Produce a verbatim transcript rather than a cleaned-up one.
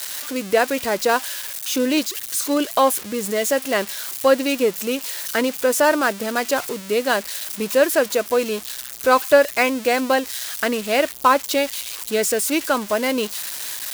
विद्यापीठाच्या Schulich school of बिझनेसांतल्यान पदवी घेतली आनी प्रसार माध्यमाच्या उद्देगांत भितर सरचे पयलीं प्रॉक्टर अँड गॅम्बल आनी हेर पांचशे येसस्वी कंपन्यांनी